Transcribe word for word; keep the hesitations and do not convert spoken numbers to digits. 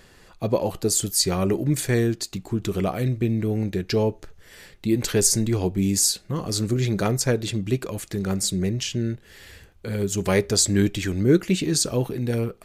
aber auch das soziale Umfeld, die kulturelle Einbindung, der Job, die Interessen, die Hobbys. Ne? Also wirklich einen ganzheitlichen Blick auf den ganzen Menschen, äh, soweit das nötig und möglich ist, auch in der